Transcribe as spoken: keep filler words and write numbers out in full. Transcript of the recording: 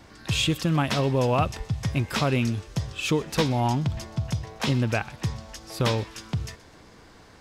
shifting my elbow up and cutting short to long in the back. So